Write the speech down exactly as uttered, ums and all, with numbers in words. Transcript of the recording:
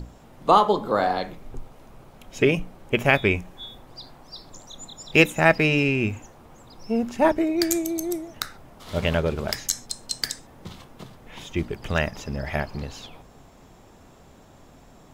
Bobblegrag. See? It's happy. It's happy. It's happy. Okay, now go to class. Stupid plants and their happiness.